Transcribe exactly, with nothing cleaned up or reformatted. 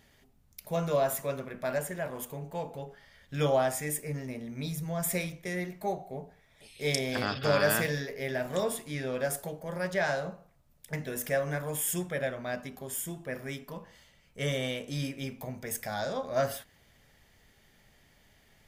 Cuando, haces, cuando preparas el arroz con coco, lo haces en el mismo aceite del coco, eh, doras Ajá. el, el arroz y doras coco rallado, entonces queda un arroz súper aromático, súper rico, eh, y, y con pescado. ¡Ah!